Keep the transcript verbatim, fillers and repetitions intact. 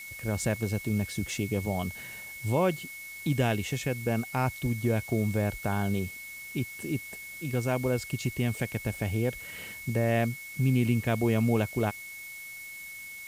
a szervezetünknek szüksége van. Vagy ideális esetben át tudja konvertálni. Itt, itt igazából ez kicsit ilyen fekete-fehér, de minél inkább olyan molekulák